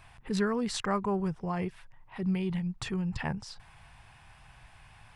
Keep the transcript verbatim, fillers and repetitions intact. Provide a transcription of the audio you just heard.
His early struggle with life had made him too intense.